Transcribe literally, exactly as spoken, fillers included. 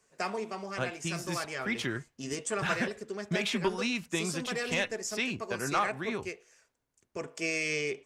Estamos y vamos analizando variables. Y de hecho las variables que tú me estás makes you believe things that you can't see, that are not real. Porque